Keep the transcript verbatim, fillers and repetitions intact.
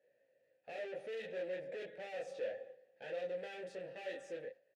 I will feed them with good pasture, and on the mountain heights of